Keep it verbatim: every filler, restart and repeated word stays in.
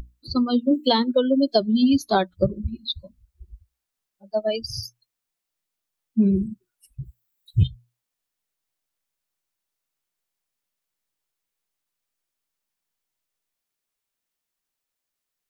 समझ में प्लान कर लो, मैं तभी ही स्टार्ट करूंगी इसको, अदरवाइज हम्म